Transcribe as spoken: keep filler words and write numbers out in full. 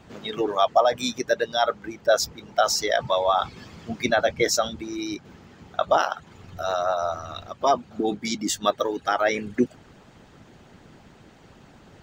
menyeluruh. Apalagi kita dengar berita sepintas ya bahwa mungkin ada kesang di apa uh, apa Bobi di Sumatera Utara yang duk